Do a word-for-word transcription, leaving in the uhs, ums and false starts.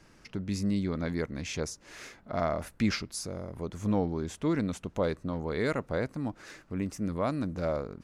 что без нее, наверное, сейчас а, впишутся вот в новую историю, наступает новая эра, поэтому Валентина Ивановна, да,